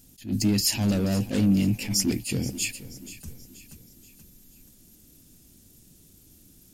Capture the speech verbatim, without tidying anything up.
to the Italo-Albanian Catholic Church.